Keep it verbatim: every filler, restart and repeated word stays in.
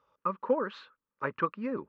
Of course, I took you.